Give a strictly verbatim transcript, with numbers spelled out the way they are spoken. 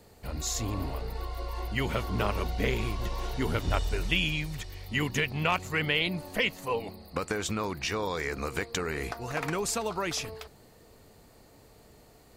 Unseen one, you have not obeyed, you have not believed, you did not remain faithful. But there's no joy in the victory. We'll have no celebration.